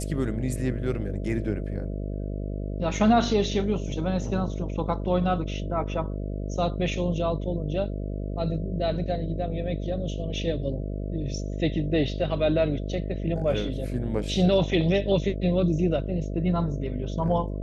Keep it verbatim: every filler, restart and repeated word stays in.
eski bölümünü izleyebiliyorum yani geri dönüp yani. Ya şu an her şeye erişebiliyorsun işte. Ben eskiden hatırlıyorum, sokakta oynardık şimdi akşam saat beş olunca altı olunca hadi derdik hani gidelim yemek yiyelim sonra şey yapalım. sekizde işte haberler bitecek de film başlayacak. Evet, film başlayacak. Şimdi o filmi, o filmi, o diziyi zaten istediğin an izleyebiliyorsun ama o